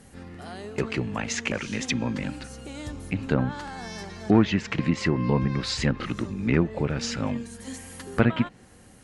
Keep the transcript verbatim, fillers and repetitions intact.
É o que eu mais quero neste momento. Então, hoje escrevi seu nome no centro do meu coração, para que